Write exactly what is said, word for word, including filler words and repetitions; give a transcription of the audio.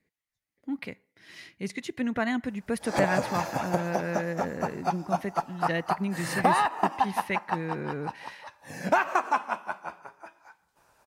OK. Est-ce que tu peux nous parler un peu du post-opératoire? Heu, donc en fait, la technique de cystoscopie fait que